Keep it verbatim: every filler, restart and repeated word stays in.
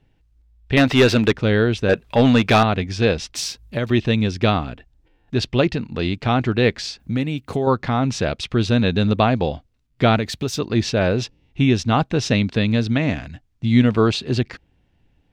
Pantheism declares that only God exists. Everything is God. This blatantly contradicts many core concepts presented in the Bible. God explicitly says He is not the same thing as man. The universe is a